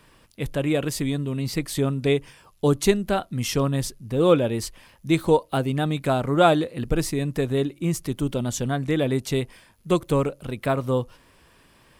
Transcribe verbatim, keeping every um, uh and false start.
estaría recibiendo una inyección de ochenta millones de dólares, dijo a Dinámica Rural el presidente del Instituto Nacional de la Leche, doctor Ricardo